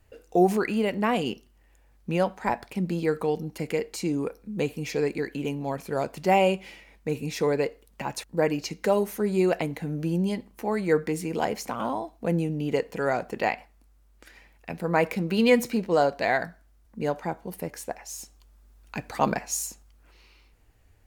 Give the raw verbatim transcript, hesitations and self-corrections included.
overeat at night. Meal prep can be your golden ticket to making sure that you're eating more throughout the day, making sure that that's ready to go for you and convenient for your busy lifestyle when you need it throughout the day. And for my convenience people out there, meal prep will fix this. I promise.